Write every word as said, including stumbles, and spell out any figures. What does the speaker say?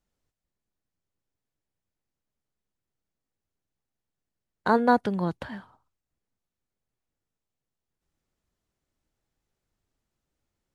안 나왔던 것 같아요.